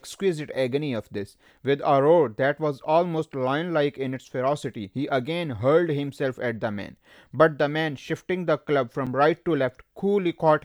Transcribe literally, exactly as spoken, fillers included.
exquisite agony of this. With a roar that was almost lion-like in its ferocity, he again hurled himself at the man. But the man, shifting the club from right to left, coolly caught